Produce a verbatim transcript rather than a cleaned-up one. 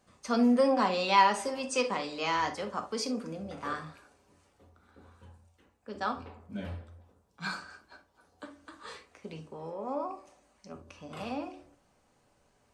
전등 관리야, 스위치 관리야 아주 바쁘신 분입니다. 그죠? 네. 그리고 이렇게